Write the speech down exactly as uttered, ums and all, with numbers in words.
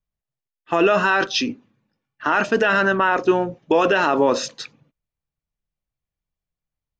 حالا هرچی، حرف دهن مردم باد هواست.